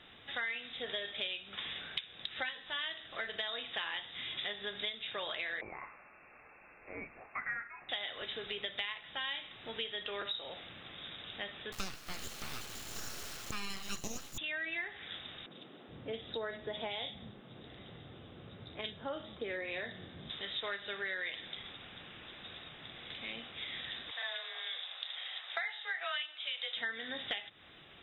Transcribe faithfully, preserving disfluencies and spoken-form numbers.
Referring to the pig's front side or the belly side as the ventral area, which would be the back side, will be the dorsal. That's the anterior is towards the head, and posterior is towards the rear end. Okay. Um, first, we're going to determine the sex.